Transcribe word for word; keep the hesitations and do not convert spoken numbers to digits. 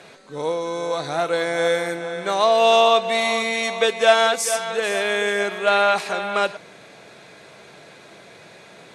گوهر نابی به دست رحمت